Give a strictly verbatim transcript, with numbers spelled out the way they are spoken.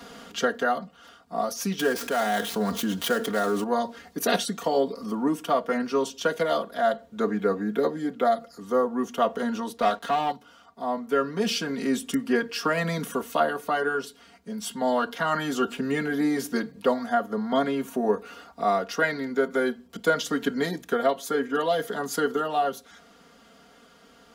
check out. Uh, C J Sky actually wants you to check it out as well. It's actually called The Rooftop Angels. Check it out at w w w dot the rooftop angels dot com. Um, their mission is to get training for firefighters in smaller counties or communities that don't have the money for uh, training that they potentially could need, could help save your life and save their lives.